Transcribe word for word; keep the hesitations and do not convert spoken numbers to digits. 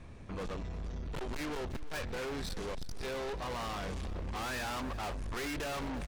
them, but we will protect those who are still alive. I am a freedom